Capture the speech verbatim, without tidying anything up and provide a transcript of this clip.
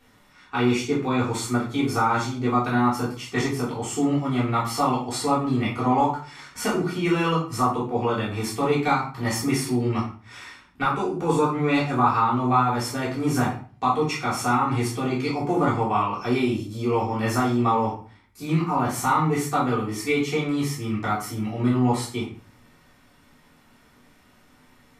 A ještě po jeho smrti v září devatenáct set čtyřicet osm o něm napsal oslavný nekrolog, se uchýlil vzatopohledem historika k nesmyslům. Na to upozorňuje Eva Hánová ve své knize. Patočka sám historiky opovrhoval a jejich dílo ho nezajímalo. Tím ale sám vystavil vysvědčení svým pracím o minulosti.